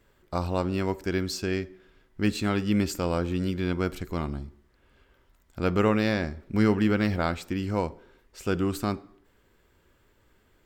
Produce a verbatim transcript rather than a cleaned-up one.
a hlavně o kterým si většina lidí myslela, že nikdy nebude překonaný. LeBron je můj oblíbený hráč, kterýho sleduju snad